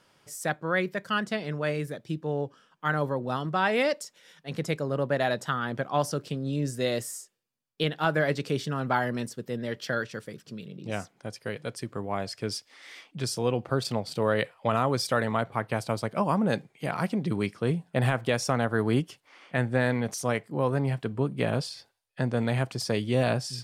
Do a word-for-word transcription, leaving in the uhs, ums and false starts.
separate the content in ways that people aren't overwhelmed by it and can take a little bit at a time, but also can use this in other educational environments within their church or faith communities. Yeah, that's great. That's super wise. Because just a little personal story, when I was starting my podcast, I was like, oh, I'm going to, yeah, I can do weekly and have guests on every week. And then it's like, well, then you have to book guests and then they have to say yes.